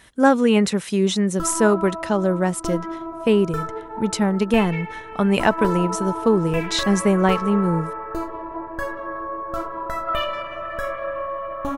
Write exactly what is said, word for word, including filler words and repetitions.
Lovely interfusions of sobered color rested, faded, returned again on the upper leaves of the foliage as they lightly moved.